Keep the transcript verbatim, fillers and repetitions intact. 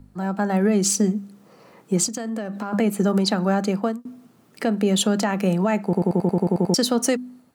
我要搬来瑞士，也是真的八辈子都没想过要结婚，更别说嫁给外国。是说最